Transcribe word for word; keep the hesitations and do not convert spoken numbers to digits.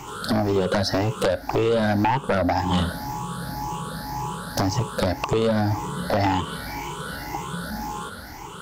Bây giờ ta sẽ kẹp cái bát vào bàn này. Ta sẽ kẹp cái que hàn.